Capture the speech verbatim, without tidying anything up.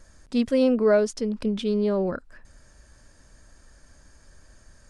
Deeply engrossed in congenial work.